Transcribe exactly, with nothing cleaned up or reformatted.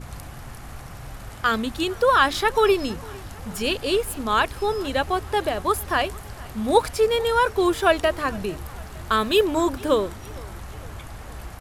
আমি কিন্তু আশা করিনি যে এই স্মার্ট হোম নিরাপত্তা ব্যবস্থায় মুখ চিনে নেওয়ার কৌশলটা থাকবে। আমি মুগ্ধ!